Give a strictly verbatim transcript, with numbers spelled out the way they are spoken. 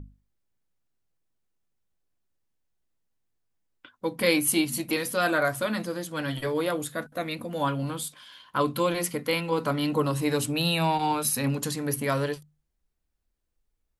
Ok, sí, sí, tienes toda la razón. Entonces, bueno, yo voy a buscar también como algunos autores que tengo, también conocidos míos, eh, muchos investigadores